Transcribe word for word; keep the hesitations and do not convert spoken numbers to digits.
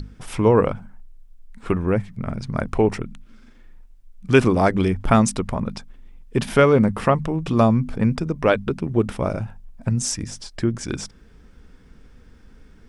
Flora could recognize my portrait. Little Ugly pounced upon it. It fell in a crumpled lump into the bright little wood fire and ceased to exist.